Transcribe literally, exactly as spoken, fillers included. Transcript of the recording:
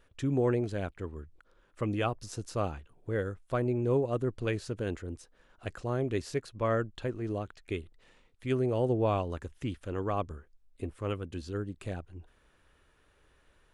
two mornings afterward, from the opposite side, where, finding no other place of entrance, I climbed a six-barred, tightly locked gate, feeling all the while like a thief and a robber in front of a deserted cabin.